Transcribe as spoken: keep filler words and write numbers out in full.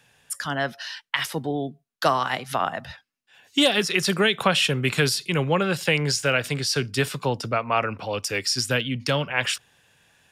kind of affable guy vibe? Yeah, it's it's a great question because, you know, one of the things that I think is so difficult about modern politics is that you don't actually